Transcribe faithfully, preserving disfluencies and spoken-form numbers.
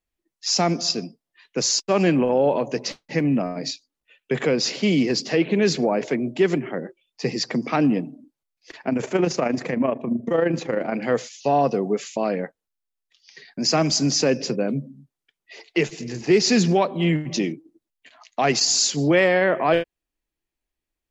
Samson, the son-in-law of the Timnites, because he has taken his wife and given her to his companion. And the Philistines came up and burned her and her father with fire. And Samson said to them, if this is what you do, I swear I